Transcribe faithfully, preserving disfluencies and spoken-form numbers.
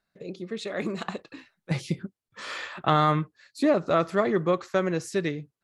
Thank you for sharing that. Thank you. Um, so yeah, uh, throughout your book, Feminist City,